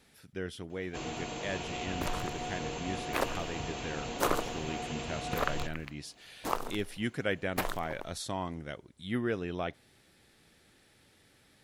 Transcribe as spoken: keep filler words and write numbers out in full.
there's a way that we could edge into the kind of music, how they did their culturally contested identities. If you could identify a song that you really like,